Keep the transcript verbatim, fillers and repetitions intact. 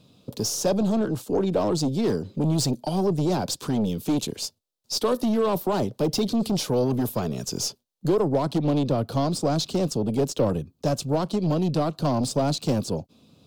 up to seven hundred forty dollars a year when using all of the app's premium features. Start the year off right by taking control of your finances. Go to rocketmoney dot com slash cancel to get started. That's rocketmoney dot com slash cancel.